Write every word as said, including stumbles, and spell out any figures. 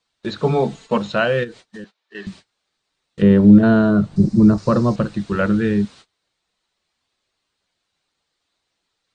Es como forzar el- el- el, eh, una, una forma particular de...